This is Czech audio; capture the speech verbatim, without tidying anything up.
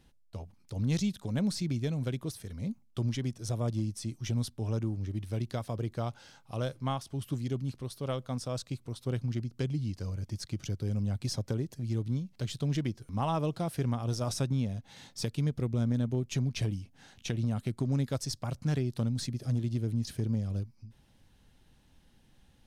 To, to měřítko nemusí být jenom velikost firmy, to může být zavádějící už jenom z pohledu, může být veliká fabrika, ale má spoustu výrobních prostor, ale kancelářských prostorech může být pět lidí teoreticky, protože to je jenom nějaký satelit výrobní. Takže to může být malá, velká firma, ale zásadní je, s jakými problémy nebo čemu čelí. Čelí nějaké komunikaci s partnery, to nemusí být ani lidi vevnitř firmy, ale